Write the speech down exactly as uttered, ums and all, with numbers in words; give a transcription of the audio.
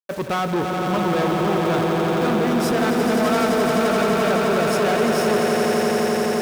Deputado Manuel Moura, também será comemorado o Dia da Literatura Cearense